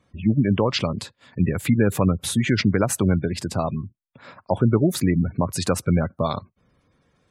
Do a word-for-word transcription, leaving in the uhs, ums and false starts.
Jugend in Deutschland, in der viele von psychischen Belastungen berichtet haben. Auch im Berufsleben macht sich das bemerkbar.